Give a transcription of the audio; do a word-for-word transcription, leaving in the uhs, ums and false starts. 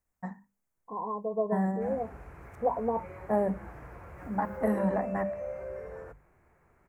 À, rồi rồi rồi, à, rồi. Loại mặt. Ừ, mặt, ừ, loại mặt.